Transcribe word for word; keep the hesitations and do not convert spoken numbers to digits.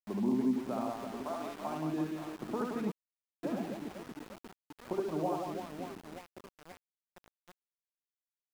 the moving stuff, find it. The first thing is put it in the washing.